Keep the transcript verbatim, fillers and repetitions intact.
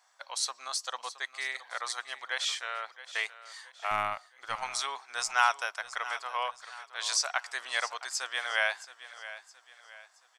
Osobnost robotiky rozhodně budeš ty. A kdo Honzu neznáte, tak kromě toho, že se aktivně robotice věnuje,